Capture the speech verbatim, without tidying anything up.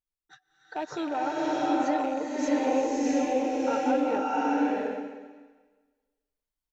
quatre-vingts, zéro, zéro, zéro à Amiens.